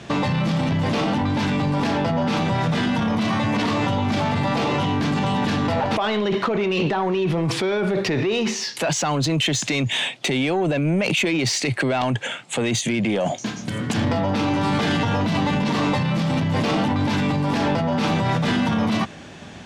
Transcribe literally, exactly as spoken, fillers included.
Finally cutting it down even further to this. If that sounds interesting to you, then make sure you stick around for this video.